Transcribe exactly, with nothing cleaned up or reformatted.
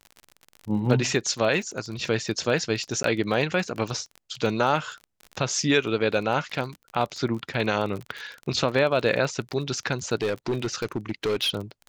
Mhm. Weil ich es jetzt weiß, also nicht, weil ich es jetzt weiß, weil ich das allgemein weiß, aber was so danach passiert oder wer danach kam, absolut keine Ahnung. Und zwar, wer war der erste Bundeskanzler der Bundesrepublik Deutschland?